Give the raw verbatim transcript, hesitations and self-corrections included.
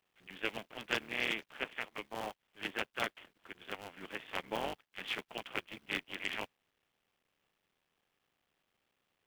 Nous avons condamné très fermement les attaques que nous avons vues récemment, elles se contredisent des dirigeants